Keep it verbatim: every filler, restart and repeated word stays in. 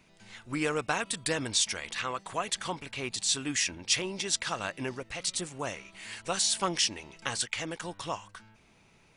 We are about to demonstrate how a quite complicated solution changes color in a repetitive way, thus functioning as a chemical clock.